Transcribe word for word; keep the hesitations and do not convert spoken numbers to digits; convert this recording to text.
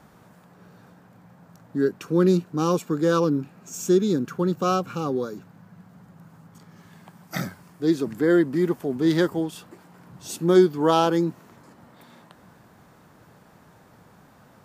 You're at twenty miles per gallon city and twenty-five highway. These are very beautiful vehicles, smooth riding.